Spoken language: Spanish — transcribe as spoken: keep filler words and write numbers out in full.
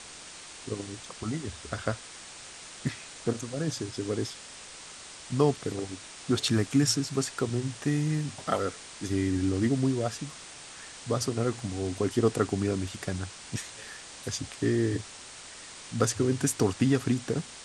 Los chapulines, ajá. Pero se parece, se parece. No, pero los chilaquiles es básicamente, a ver, si lo digo muy básico, va a sonar como cualquier otra comida mexicana. Así que básicamente es tortilla frita